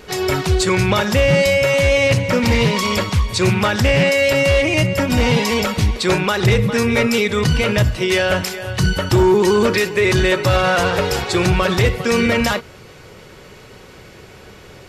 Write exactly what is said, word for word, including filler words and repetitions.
चुम्मा ले तुम्हें चुम्मा ले तुम्हें चुम्मा ले तुम्हें नीरू के नथिया दूर दिल बा चुम्मा ले तुम्हें ना